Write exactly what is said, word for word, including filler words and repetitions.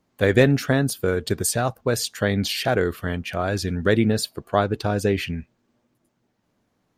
They then transferred to the South West Trains Shadow franchise in readiness for privatization.